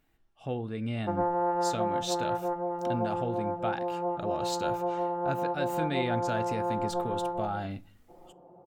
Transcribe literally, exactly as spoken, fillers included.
holding in so much stuff and holding back a lot of stuff. I th- for me, anxiety, I think, is caused by